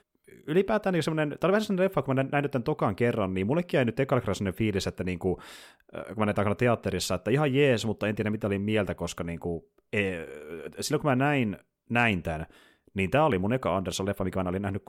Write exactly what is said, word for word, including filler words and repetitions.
ylipäätään niin semmoinen, tämä oli vähän semmoinen leffa, kun mä näin nyt tämän tokan kerran, niin mullekin jäi nyt ekalla kerran semmoinen fiilis, että niin kuin, kun mä näin takana teatterissa, että ihan jees, mutta en tiedä mitä oli mieltä, koska niin kuin, e, silloin kun mä näin, näin tämän, niin tämä oli mun eka Anderson-leffa, mikä aina olin nähnyt